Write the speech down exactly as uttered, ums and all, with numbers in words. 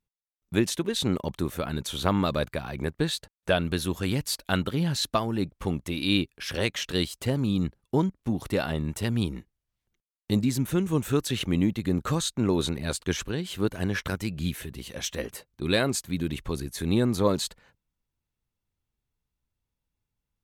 Willst du wissen, ob du für eine Zusammenarbeit geeignet bist? Dann besuche jetzt andreasbaulig punkt de Schrägstrich Termin und buch dir einen Termin. In diesem fünfundvierzig-minütigen kostenlosen Erstgespräch wird eine Strategie für dich erstellt. Du lernst, wie du dich positionieren sollst,